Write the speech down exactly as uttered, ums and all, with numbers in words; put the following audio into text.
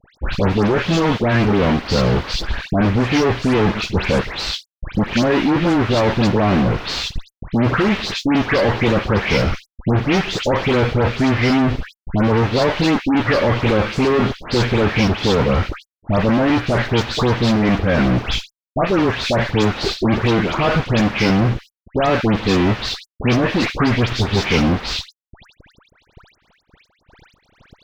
of the retinal ganglion cells and visual field defects, which may even result in blindness. Increased intraocular pressure, reduced ocular perfusion, and the resulting intraocular fluid circulation disorder are the main factors causing the impairment. Other risk factors include hypertension, diabetes, genetic predispositions,